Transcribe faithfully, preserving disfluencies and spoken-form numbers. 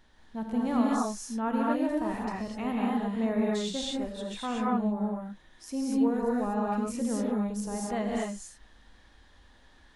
Nothing else, not even the fact that Anna had married shiftless Charlie Moore, seemed worthwhile considering beside this.